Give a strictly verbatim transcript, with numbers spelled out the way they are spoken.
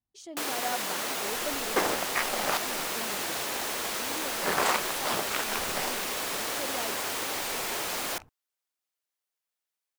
ಈ ಶನಿವಾರ bank open ಇರೋದ್ರಿಂದ ನಾನ್ ಮಲ್ಕೊಂಡಿರ್ಲಿಲ್ಲ. ಇಲ್ಲಿವರೆಗೂ ಕೆಲ್ಸ ಮಾಡ್ಕೊಂಡು ಬಂದು ಅಚ್ಚರಿ ಆಯ್ತು.